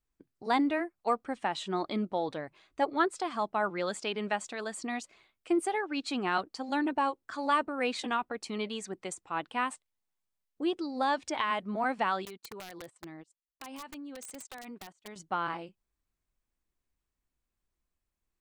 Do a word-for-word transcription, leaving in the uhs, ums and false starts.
lender, or professional in Boulder that wants to help our real estate investor listeners, consider reaching out to learn about collaboration opportunities with this podcast. We'd love to add more value to our listeners by having you assist our investors by